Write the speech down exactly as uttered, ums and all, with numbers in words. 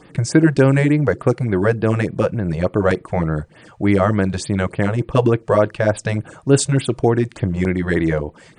Consider donating by clicking the red donate button in the upper right corner. We are Mendocino County Public Broadcasting, listener-supported community radio.